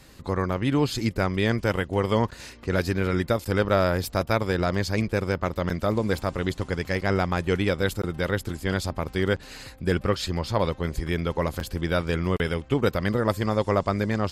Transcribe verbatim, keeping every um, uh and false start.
Coronavirus. Y también te recuerdo que la Generalitat celebra esta tarde la mesa interdepartamental donde está previsto que decaigan la mayoría de, est- de restricciones a partir del próximo sábado, coincidiendo con la festividad del nueve de octubre. También relacionado con la pandemia nos